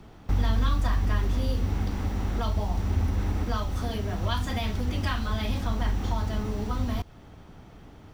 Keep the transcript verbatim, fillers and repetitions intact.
แล้วนอกจากการที่เราบอกเราเคยแบบว่าแสดงพฤติกรรมอะไรให้เขาแบบพอจะรู้บ้างไหม